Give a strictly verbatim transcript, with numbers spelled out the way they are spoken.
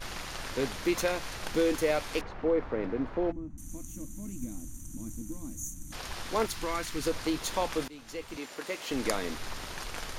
Her bitter, burnt-out ex-boyfriend and former hotshot bodyguard, Michael Bryce. Once Bryce was at the top of the executive protection game.